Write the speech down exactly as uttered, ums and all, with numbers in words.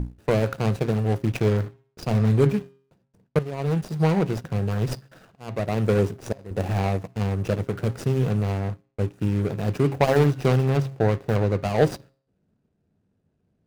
for our content, and we'll feature sign language for the audience as well, which is kind of nice. Uh, but I'm very excited to have um, Jennifer Cooksey and uh, Lakeview and Edgewood choirs joining us for Carol of the Bells.